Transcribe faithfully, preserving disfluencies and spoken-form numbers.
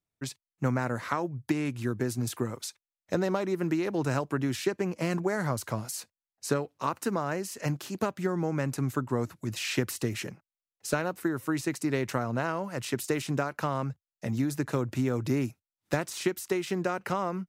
no matter how big your business grows. And they might even be able to help reduce shipping and warehouse costs. So optimize and keep up your momentum for growth with ShipStation. Sign up for your free sixty-day trial now at ShipStation dot com and use the code P O D. That's ShipStation dot com,